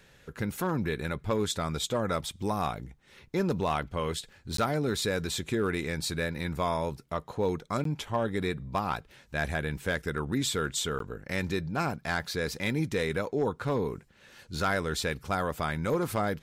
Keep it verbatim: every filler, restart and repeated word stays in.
confirmed it in a post on the startup's blog. In the blog post, Zeiler said the security incident involved a, quote, untargeted bot that had infected a research server and did not access any data or code. Zeiler said Clarifai notified